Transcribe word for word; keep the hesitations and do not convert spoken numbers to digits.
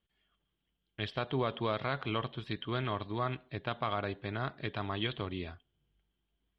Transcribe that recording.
Estatubatuarrak lortu zituen orduan etapa garaipena eta maillot horia.